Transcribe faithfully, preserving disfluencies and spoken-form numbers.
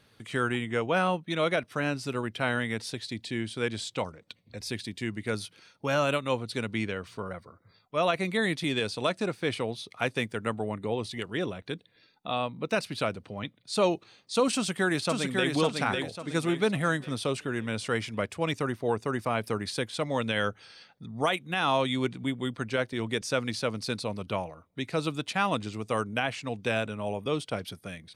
security, and you go, well, you know, I got friends that are retiring at sixty-two, so they just start it at sixty-two because, well, I don't know if it's going to be there forever. Well, I can guarantee you this. Elected officials, I think their number one goal is to get reelected. Um, but that's beside the point. So Social Security is something Security they will something tackle they, because we've been hearing from the Social Security Administration by twenty thirty-four, thirty-five, thirty-six, somewhere in there. Right now, you would we, we project that you'll get seventy-seven cents on the dollar because of the challenges with our national debt and all of those types of things.